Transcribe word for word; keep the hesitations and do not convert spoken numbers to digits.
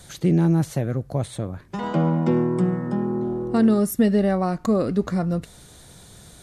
opština na severu Kosova. Ano, Smederevako, Dukavno.